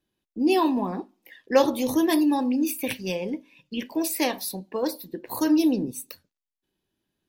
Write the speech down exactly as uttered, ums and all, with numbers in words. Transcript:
Néanmoins, lors du remaniement ministériel, il conserve son poste de Premier ministre.